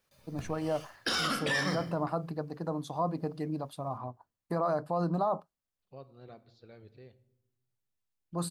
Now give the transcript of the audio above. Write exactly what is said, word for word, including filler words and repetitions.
كده شويه. بس لعبت مع حد قبل كده من صحابي، كانت جميله بصراحه. ايه رايك؟ فاضي نلعب؟ فاضي نلعب، بس لعبة ايه؟ بص